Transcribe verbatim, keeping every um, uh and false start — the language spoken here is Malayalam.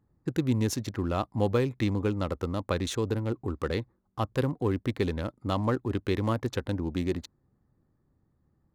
രാജ്യത്ത് വിന്യസിച്ചിട്ടുള്ള മൊബൈൽ ടീമുകൾ നടത്തുന്ന പരിശോധനകൾ ഉൾപ്പെടെ അത്തരം ഒഴിപ്പിക്കലിന് നമ്മൾ ഒരു പെരുമാറ്റച്ചട്ടം രൂപീകരിച്ചിട്ടുണ്ട്.